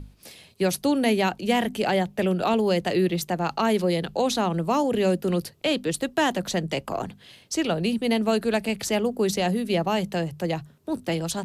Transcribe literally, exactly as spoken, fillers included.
Jos tunne- ja järkiajattelun alueita yhdistävä aivojen osa on vaurioitunut, ei pysty päätöksentekoon. Silloin ihminen voi kyllä keksiä lukuisia hyviä vaihtoehtoja, mutta ei osaa